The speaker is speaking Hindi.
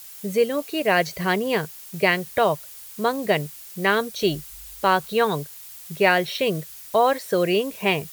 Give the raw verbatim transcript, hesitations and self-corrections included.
जिलों की राजधानियाँ गैंगटॉक, मंगन, नामची, पाक्यॉन्ग, ग्यालशिंग और सोरेंग हैं।